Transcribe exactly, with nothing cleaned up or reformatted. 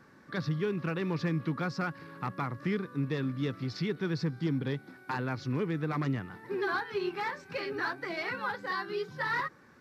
Y yo entraremos en tu casa a partir del diecisiete de septiembre a las nueve de la mañana. No digas que no te hemos avisado.